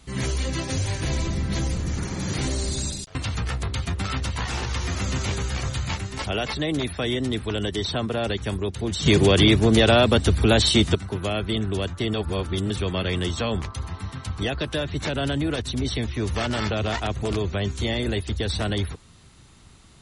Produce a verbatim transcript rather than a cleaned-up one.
Alatsinainy faheniny volana Desambra raika amby roapolo sy roa arivo miarahaba topolasy topoko vavy ny lohateny ao vaviny zao maraina izao. Miakatra fitsarana an'io raha tsy misy ny fiovana ny rara Apollo vingt et un ilay fikasana